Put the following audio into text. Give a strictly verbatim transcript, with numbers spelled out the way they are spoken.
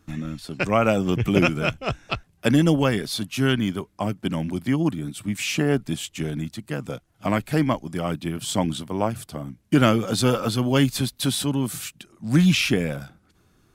I know, so right out of the blue there. And in a way, it's a journey that I've been on with the audience. We've shared this journey together. And I came up with the idea of Songs of a Lifetime, you know, as a as a way to, to sort of reshare